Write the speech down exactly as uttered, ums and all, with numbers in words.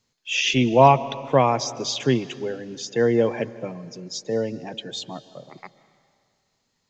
She walked across the street wearing stereo headphones and staring at her smartphone.